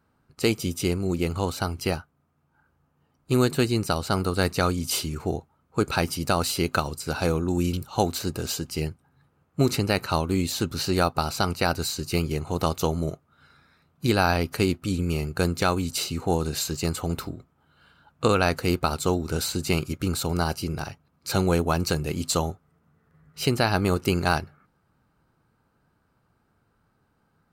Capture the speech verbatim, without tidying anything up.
这一集节目延后上架，因为最近早上都在交易期货，会排挤到写稿子还有录音后制的时间。目前在考虑是不是要把上架的时间延后到周末，一来可以避免跟交易期货的时间冲突，二来可以把周五的事件一并收纳进来，成为完整的一周。现在还没有定案。